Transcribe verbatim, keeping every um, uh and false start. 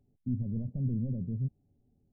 Y saqué bastante dinero, entonces